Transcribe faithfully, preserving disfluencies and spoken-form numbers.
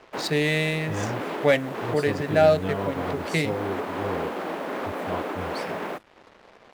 Entonces, And bueno, por also, ese do you lado te know cuento about a que solar world, the Falcon himself?